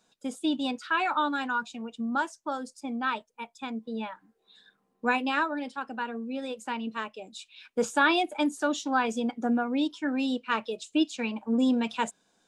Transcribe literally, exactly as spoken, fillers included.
to see the entire online auction, which must close tonight at ten p m Right now, we're going to talk about a really exciting package, the Science and Socializing the Marie Curie package featuring Lee McKesson.